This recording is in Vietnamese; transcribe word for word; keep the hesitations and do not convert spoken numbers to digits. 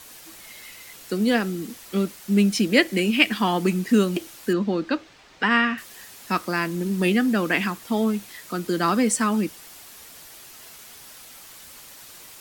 Giống như là ừ, mình chỉ biết đến hẹn hò bình thường từ hồi cấp ba hoặc là mấy năm đầu đại học thôi. Còn từ đó về sau thì